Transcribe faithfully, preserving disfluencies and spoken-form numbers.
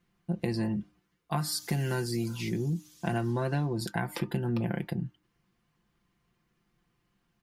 Her father is an Ashkenazi Jew and her mother was African American.